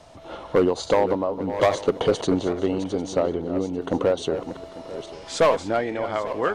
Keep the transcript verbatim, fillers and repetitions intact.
or you'll stall them out and bust the pistons or vanes inside and ruin your compressor. So, now you know how it works.